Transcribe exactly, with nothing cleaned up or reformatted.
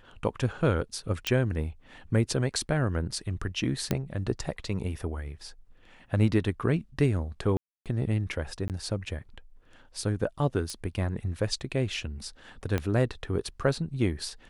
Doctor Hertz of Germany made some experiments in producing and detecting ether waves, and he did a great deal to awaken an interest in the subject, so that others began investigations that have led to its present use